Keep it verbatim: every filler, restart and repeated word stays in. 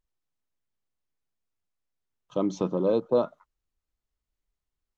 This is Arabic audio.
خمسة تلاتة.